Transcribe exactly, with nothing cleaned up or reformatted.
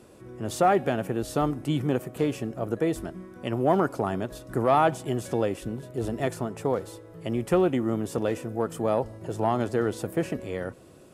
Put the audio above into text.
And a side benefit is some dehumidification of the basement. In warmer climates, garage installations is an excellent choice, and utility room installation works well as long as there is sufficient air